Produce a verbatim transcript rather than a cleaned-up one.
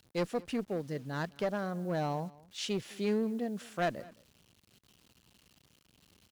If a pupil did not get on well, she fumed and fretted.